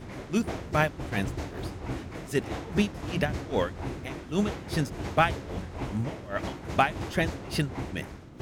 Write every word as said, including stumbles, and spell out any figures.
Lutheran Bible Translators. Visit L B T dot org and Illuminations Bible for more on the Bible translation movement.